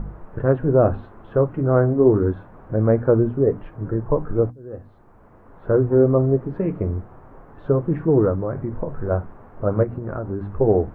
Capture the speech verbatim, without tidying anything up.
But as with us, self-denying rulers may make others rich and be popular for this. So here among the Kosekin, a selfish ruler might be popular by making others poor.